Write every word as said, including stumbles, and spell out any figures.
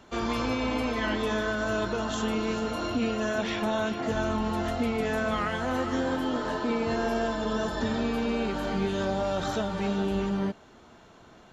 يا بصير يا حكم يا عدل يا لطيف يا خبير